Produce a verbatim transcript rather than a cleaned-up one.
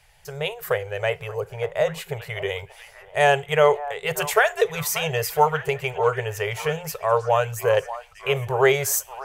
a mainframe. They might be looking at edge computing. And, you know, it's a trend that we've seen is forward-thinking organizations are ones that embrace